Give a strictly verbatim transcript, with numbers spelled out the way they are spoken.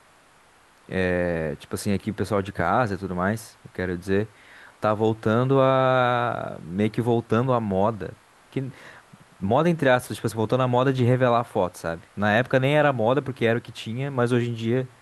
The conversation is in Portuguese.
É, tipo assim, aqui o pessoal de casa e tudo mais, eu quero dizer, tá voltando a, meio que voltando à moda, que, moda entre aspas, tipo assim, voltando à moda de revelar foto, sabe? Na época nem era moda porque era o que tinha, mas hoje em dia